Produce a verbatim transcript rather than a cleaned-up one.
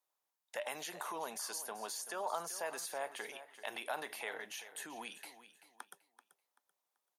The engine cooling system was still unsatisfactory and the undercarriage too weak.